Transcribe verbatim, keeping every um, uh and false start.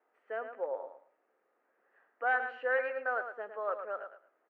Simple. But I'm sure even though it's simple, it pro-